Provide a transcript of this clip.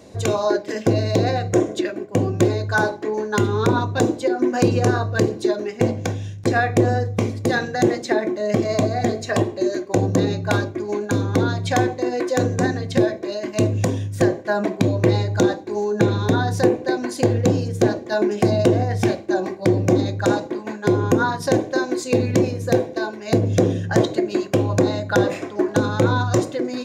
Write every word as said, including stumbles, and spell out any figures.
चौथ है, पंचम को मैं का तू ना, पंचम भैया पंचम है। छठ चंदन छठ है, छठ को मैं का तू ना, छठ चंदन छठ है। सप्तम को मैं का तू ना, सप्तम सीढ़ी सप्तम है, सप्तम को मैं का तू ना, सप्तम सीढ़ी सप्तम है। अष्टमी को मैं का तू ना, अष्टमी